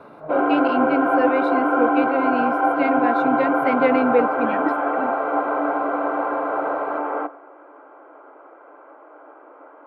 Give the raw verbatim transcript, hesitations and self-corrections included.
Hurricane Intense Observation is located in eastern Washington, centered in Bell Phoenix.